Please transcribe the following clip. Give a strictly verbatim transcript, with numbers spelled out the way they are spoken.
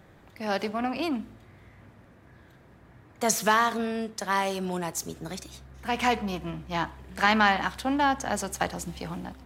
Gehört die Wohnung Ihnen? Das waren drei Monatsmieten, richtig? Drei Kaltmieten, ja. Dreimal achthundert, also zweitausendvierhundert.